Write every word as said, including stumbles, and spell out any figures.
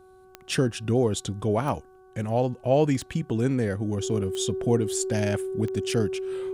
church doors to go out. And all all these people in there who were sort of supportive staff with the church